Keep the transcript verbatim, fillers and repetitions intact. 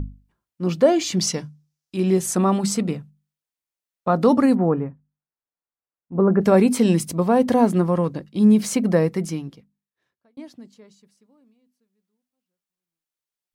Нуждающимся или самому себе? По доброй воле. Благотворительность бывает разного рода, и не всегда это деньги. Конечно, чаще всего имеется в виду...